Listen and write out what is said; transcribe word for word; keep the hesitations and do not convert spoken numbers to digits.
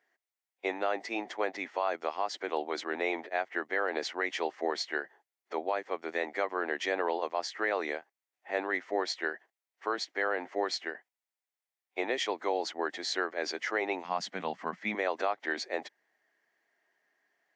In nineteen twenty-five the hospital was renamed after Baroness Rachel Forster, the wife of the then Governor-General of Australia, Henry Forster, first Baron Forster. Initial goals were to serve as a training hospital for female doctors and